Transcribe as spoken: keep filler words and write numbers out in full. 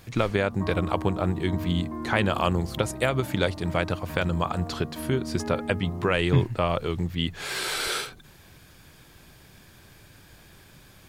Hitler werden, der dann ab und an irgendwie, keine Ahnung, so das Erbe vielleicht in weiterer Ferne mal antritt für Sister Abigail hm. da irgendwie.